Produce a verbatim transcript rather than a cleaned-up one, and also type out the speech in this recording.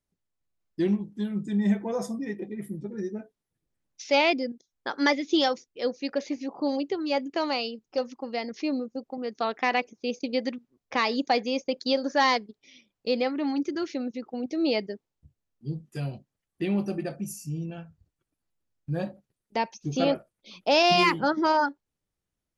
Eu não, eu não tenho nem recordação direita daquele filme, tu acredita? Sério? Não, mas assim, eu, eu fico assim, fico com muito medo também. Porque eu fico vendo o filme, eu fico com medo. Falo, caraca, se esse vidro cair, fazer isso, aquilo, sabe? Eu lembro muito do filme, fico com muito medo. Então, tem uma também da piscina, né? Da Que o piscina. cara É, que aham.